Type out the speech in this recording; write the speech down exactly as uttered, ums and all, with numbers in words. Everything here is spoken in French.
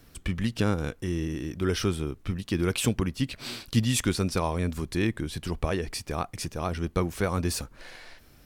public hein, et de la chose publique et de l'action politique qui disent que ça ne sert à rien de voter, que c'est toujours pareil, et cetera, et cetera. Je ne vais pas vous faire un dessin.